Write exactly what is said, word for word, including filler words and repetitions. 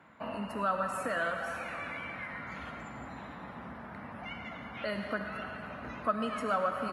into ourselves and commit to our future.